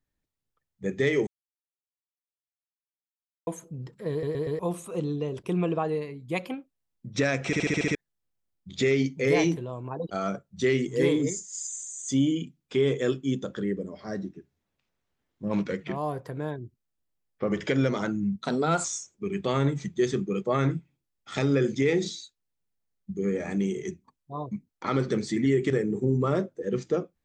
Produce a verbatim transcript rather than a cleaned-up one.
The day of اوف اوف الكلمه اللي بعد جاكن Jack J A جاكل اه معلش آه J جي A اي C K L E تقريبا او حاجه كده، ما متاكد. اه تمام. فبيتكلم عن قناص بريطاني في الجيش البريطاني خلى الجيش ب- يعني اه عمل تمثيليه كده انه هو مات، عرفتها،